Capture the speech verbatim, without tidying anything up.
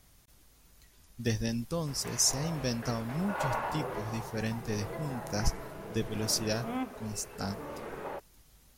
Desde entonces se han inventado muchos tipos diferentes de juntas de velocidad constante.